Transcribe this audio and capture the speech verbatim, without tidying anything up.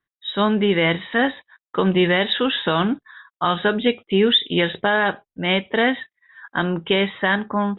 són diverses com diversos són els objectius i els paràmetres amb què s'han